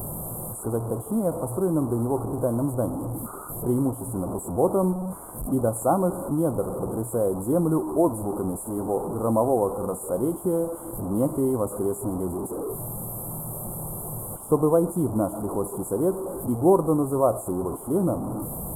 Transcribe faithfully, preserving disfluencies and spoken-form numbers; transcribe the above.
сказать точнее, в построенном для него капитальном здании, преимущественно по субботам, и до самых недр потрясает землю отзвуками своего громового красноречия в некой воскресной газете. Чтобы войти в наш приходский совет и гордо называться его членом,